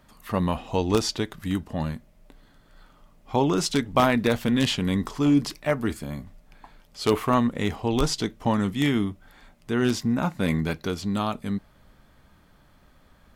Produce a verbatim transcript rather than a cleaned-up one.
from a holistic viewpoint. Holistic, by definition, includes everything. So from a holistic point of view, there is nothing that does not impact.